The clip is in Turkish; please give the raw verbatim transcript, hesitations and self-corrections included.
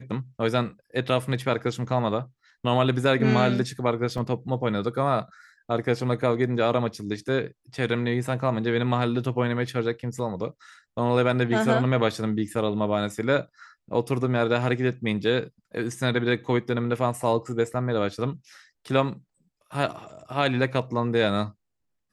O yüzden etrafımda hiçbir arkadaşım kalmadı. Normalde biz her gün mahallede Hmm. çıkıp arkadaşımla top mop oynuyorduk ama arkadaşımla kavga edince aram açıldı işte. Çevremde insan kalmayınca benim mahallede top oynamaya çağıracak kimse olmadı. Ondan dolayı ben de bilgisayar Aha. oynamaya başladım bilgisayar alma bahanesiyle. Oturduğum yerde hareket etmeyince e, üstüne de bir de Covid döneminde falan sağlıksız beslenmeye de başladım. Kilom ha- haliyle katlandı yani.